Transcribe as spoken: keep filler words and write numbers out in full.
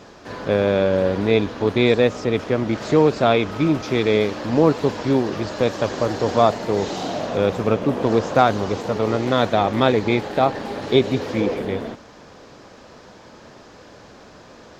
eh, nel poter essere più ambiziosa e vincere molto più rispetto a quanto fatto eh, soprattutto quest'anno, che è stata un'annata maledetta e difficile.